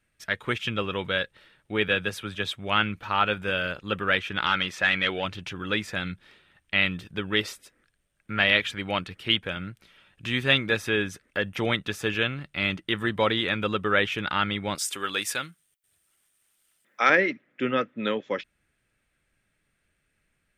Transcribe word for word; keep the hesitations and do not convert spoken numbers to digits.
I questioned a little bit whether this was just one part of the Liberation Army saying they wanted to release him and the rest may actually want to keep him. Do you think this is a joint decision and everybody in the Liberation Army wants to release him? I do not know for sure.